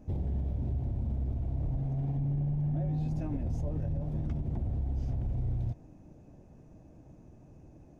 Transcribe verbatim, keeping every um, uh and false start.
Maybe he's just telling me to slow the hell down.